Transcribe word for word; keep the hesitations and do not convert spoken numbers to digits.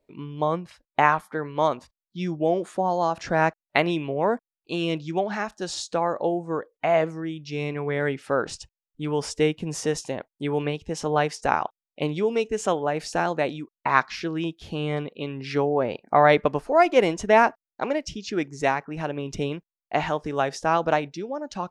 month after month. You won't fall off track anymore, and you won't have to start over every January first. You will stay consistent. You will make this a lifestyle, and you will make this a lifestyle that you actually can enjoy. All right, but before I get into that, I'm going to teach you exactly how to maintain a healthy lifestyle, but I do want to talk